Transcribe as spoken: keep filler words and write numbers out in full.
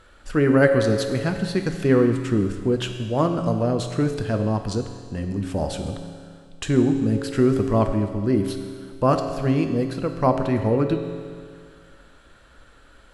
Three requisites. We have to seek a theory of truth, which, one, allows truth to have an opposite, namely falsehood. Two, makes truth a property of beliefs. But three, makes it a property wholly to